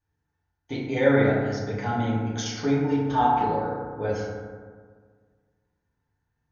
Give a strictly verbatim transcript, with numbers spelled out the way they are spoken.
The area is becoming extremely popular with